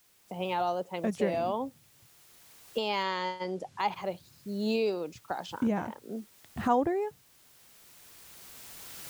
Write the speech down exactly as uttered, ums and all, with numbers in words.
to hang out all the time a too. Dream. And I had a huge crush on yeah. him. How old are you?